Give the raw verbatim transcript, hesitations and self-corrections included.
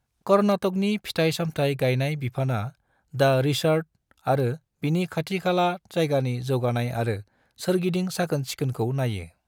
कर्नाटकनि फिथाइ-सामथाइ गायनाय बिफानआ दा रिसॉर्ट आरो बिनि खाथि-खाला जायगानि जौगानाय आरो सोरगिदिं साखोन-सिखोनखौ नायो।